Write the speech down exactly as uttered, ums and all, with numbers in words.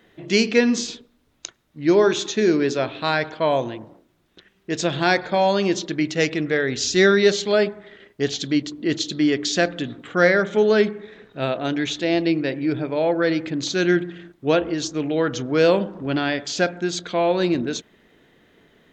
Deacons, yours too is a high calling. It's a high calling. It's to be taken very seriously. It's to be it's to be accepted prayerfully, uh, understanding that you have already considered what is the Lord's will when I accept this calling and this